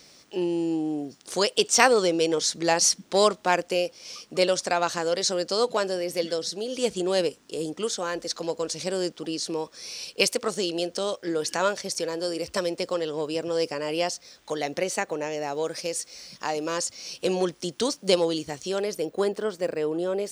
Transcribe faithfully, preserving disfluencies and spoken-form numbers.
mmm, fue echado de menos Blas por parte de los trabajadores, sobre todo cuando desde el dos mil diecinueve e incluso antes como consejero de Turismo este procedimiento lo estaban gestionando directamente con el Gobierno de Canarias, con la empresa, con Águeda Borges, además en multitud de movilizaciones, de encuentros, de reuniones.